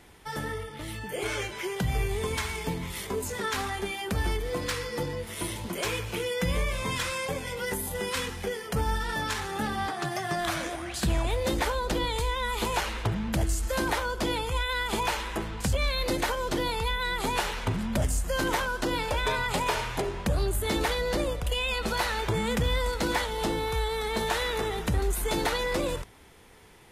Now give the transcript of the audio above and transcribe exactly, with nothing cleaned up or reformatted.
देख ले जाने मन, देख ले बस एक बार। चैन खो गया है, कुछ तो हो गया है, चैन खो गया है, कुछ तो हो गया है, तुमसे मिलने के बाद दिल भर, तुमसे मिलने